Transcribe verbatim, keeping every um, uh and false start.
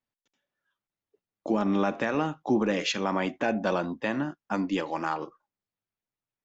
Quan la tela cobreix la meitat de l'antena en diagonal.